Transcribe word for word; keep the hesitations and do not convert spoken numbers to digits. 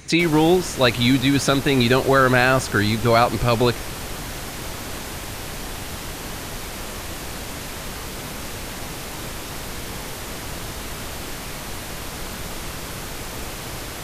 C rules, like you do something, you don't wear a mask, or you go out in public.